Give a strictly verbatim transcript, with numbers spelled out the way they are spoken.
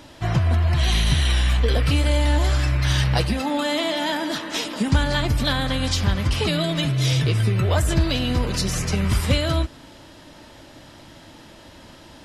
Looky there, are you in? You my lifeline and you're trying to kill me. If it wasn't me, would you still feel me?